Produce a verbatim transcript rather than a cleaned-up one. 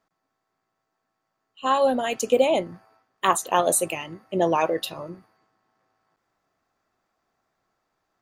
"How am I to get in?" asked Alice again, in a louder tone.